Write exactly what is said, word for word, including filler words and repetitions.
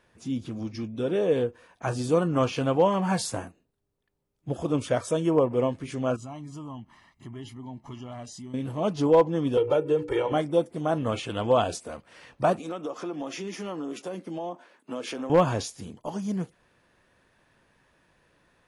که وجود داره عزیزان ناشنوا هم هستن. من خودم شخصا یه بار برام پیش اومد، زنگ زدم که بهش بگم کجا هستی و اینها، جواب نمیداد. بعد بهم پیامک داد که من ناشنوا هستم. بعد اینا داخل ماشینشون هم نوشتن که ما ناشنوا هستیم. آقا یه نکته